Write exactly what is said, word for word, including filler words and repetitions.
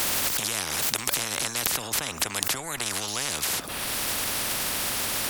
Yeah, the, and, and that's the whole thing. The majority will live.